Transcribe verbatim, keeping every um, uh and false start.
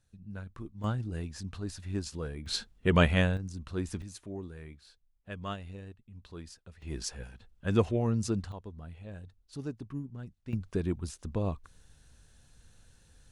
And I put my legs in place of his legs, and my hands in place of his forelegs, and my head in place of his head, and the horns on top of my head, so that the brute might think that it was the buck.